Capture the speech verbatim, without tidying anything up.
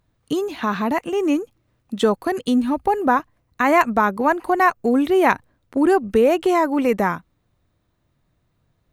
ᱤᱧ ᱦᱟᱦᱟᱲᱟᱜ ᱞᱤᱱᱟᱹᱧ ᱡᱚᱠᱷᱚᱱ ᱤᱧ ᱦᱚᱯᱚᱱᱵᱟ ᱟᱭᱟᱜ ᱵᱟᱜᱣᱟᱱ ᱠᱷᱚᱱᱟᱜ ᱩᱞ ᱨᱮᱭᱟᱜ ᱯᱩᱨᱟᱹ ᱵᱮᱜᱽᱼᱮ ᱟᱹᱜᱩ ᱞᱮᱫᱟ ᱾